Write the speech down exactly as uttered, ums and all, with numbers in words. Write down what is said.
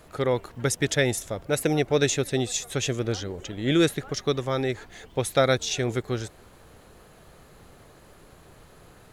krok bezpieczeństwa. Następnie podejść i ocenić, co się wydarzyło, czyli ilu jest tych poszkodowanych, postarać się wykorzystać